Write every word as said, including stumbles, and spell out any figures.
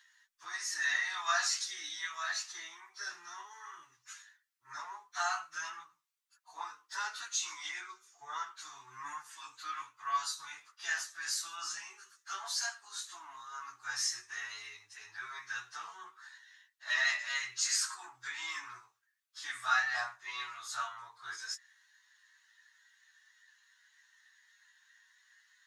Pois é, eu acho que eu acho que ainda não não tá dando tanto dinheiro quanto num futuro próximo aí, porque as pessoas ainda estão se acostumando com essa ideia, entendeu? Ainda estão é, é, descobrindo que vale a pena usar uma coisa assim.